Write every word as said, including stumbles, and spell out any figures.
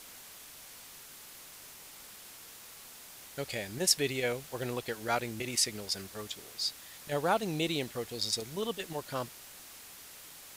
Okay, in this video, we're going to look at routing MIDI signals in Pro Tools. Now, routing MIDI in Pro Tools is a little bit more complicated.